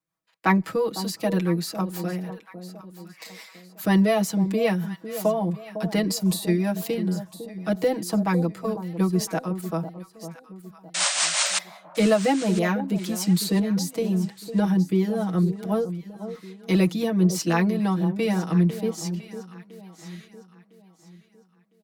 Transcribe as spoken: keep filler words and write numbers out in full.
Bank på, så skal der lukkes op for jer. For enhver, som beder, får, og den, som søger, finder, og den, som banker på, lukkes der op for. Eller hvem af jer vil give sin søn en sten, når han beder om et brød, eller give ham en slange, når han beder om en fisk?